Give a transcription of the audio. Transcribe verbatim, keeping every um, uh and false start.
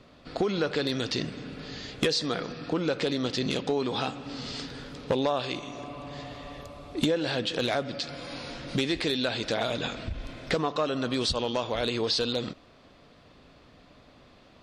كل كلمة يسمع كل كلمة يقولها. والله يلهج العبد بذكر الله تعالى كما قال النبي صلى الله عليه وسلم: